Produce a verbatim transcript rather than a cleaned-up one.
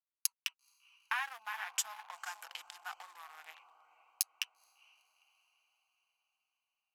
Aro maratong okadho e gima oluorore.